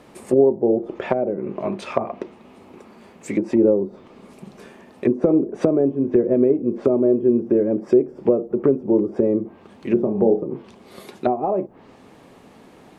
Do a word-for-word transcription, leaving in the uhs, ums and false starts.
four bolt pattern on top. If you can see those. In some some engines they're M eight, and some engines they're M six, but the principle is the same. You just unbolt them. Now I like